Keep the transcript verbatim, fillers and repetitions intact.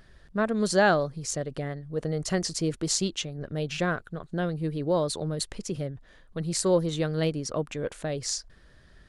"Mademoiselle," he said again, with an intensity of beseeching that made Jacques, not knowing who he was, almost pity him when he saw his young lady's obdurate face.